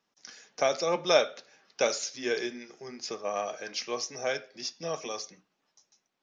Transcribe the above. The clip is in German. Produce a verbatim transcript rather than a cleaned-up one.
Tatsache bleibt, dass wir in unserer Entschlossenheit nicht nachlassen.